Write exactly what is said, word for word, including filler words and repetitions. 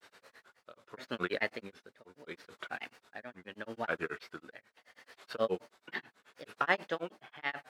Uh, personally, I think it's a total waste of time. I don't even know why they're still there. So, if I don't have